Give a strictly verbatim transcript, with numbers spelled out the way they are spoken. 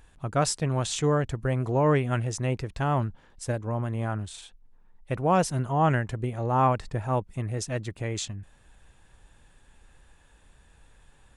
Augustine was sure to bring glory on his native town, said Romanianus. It was an honor to be allowed to help in his education.